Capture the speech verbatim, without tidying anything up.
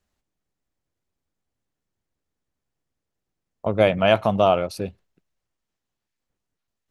Ok, me habías contado algo, sí.